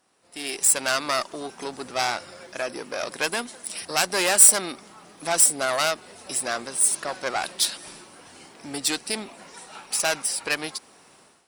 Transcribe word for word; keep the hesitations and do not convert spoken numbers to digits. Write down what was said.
sa nama u klubu dva Radio Beograda. Lado, ja sam vas znala i znam vas kao pevača. Međutim, sad spremajući